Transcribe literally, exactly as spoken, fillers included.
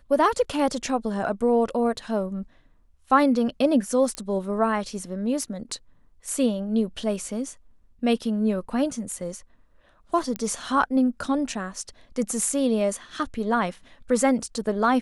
without a care to trouble her abroad or at home, finding inexhaustible varieties of amusement, seeing new places, making new acquaintances. What a disheartening contrast did Cecilia's happy life present to the life